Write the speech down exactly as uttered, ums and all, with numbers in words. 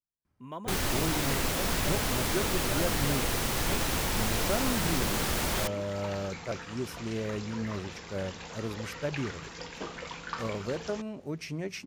Mama. Oh, во-первых, я думаю, на самом деле, э, так, если немножечко размасштабировать, э, в этом очень-очень